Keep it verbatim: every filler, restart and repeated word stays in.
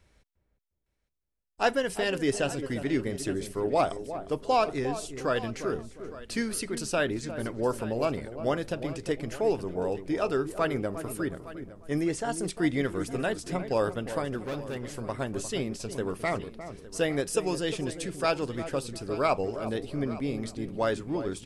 I've been a fan of the Assassin's Creed video game series for a while. The plot is tried and true. Two secret societies have been at war for millennia, one attempting to take control of the world, the other fighting them for freedom. In the Assassin's Creed universe, the Knights Templar have been trying to run things from behind the scenes since they were founded, saying that civilization is too fragile to be trusted to the rabble, and that human beings need wise rulers